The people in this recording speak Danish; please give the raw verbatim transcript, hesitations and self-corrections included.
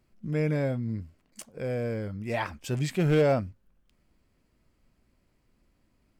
Men øhm, øh, ja, så vi skal høre